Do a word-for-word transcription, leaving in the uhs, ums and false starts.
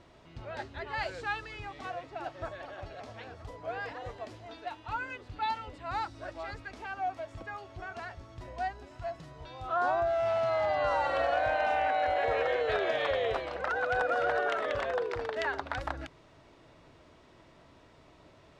Right, okay, show me your bottle top. Right, the orange bottle top, which is the colour of a still product, wins this. Oh!